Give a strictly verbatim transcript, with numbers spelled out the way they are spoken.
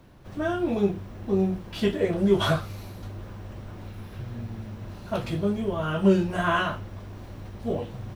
แม่งมึงมึงคิดเองมั้งอยู่วะหัดคิดบ้างอยู่วะมึงนะโห